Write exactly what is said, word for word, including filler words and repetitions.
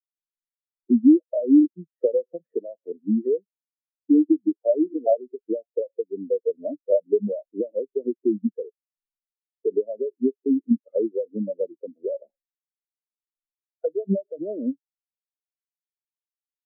ये आयु की सरासर खिलाफ वर्जी है, क्योंकि दिखाई बीमारी के खिलाफ सरासर जिंदा करना काबिल मुआवजा है, चाहे कोई भी करे। तो लिहाजा ये कोई इंतहाई वाजिब नजर समझ आ रहा है। अगर मैं कहूँ